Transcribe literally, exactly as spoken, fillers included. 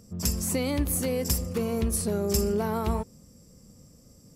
Since it's been so long.